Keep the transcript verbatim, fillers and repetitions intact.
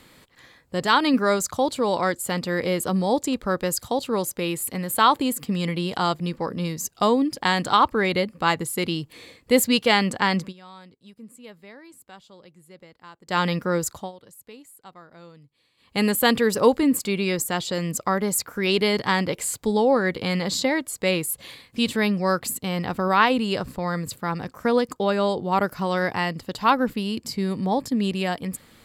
The Downing Groves Cultural Arts Center is a multi-purpose cultural space in the southeast community of Newport News, owned and operated by the city. This weekend and beyond, you can see a very special exhibit at the Downing Groves called A Space of Our Own. In the center's open studio sessions, artists created and explored in a shared space, featuring works in a variety of forms from acrylic, oil, watercolor, and photography to multimedia.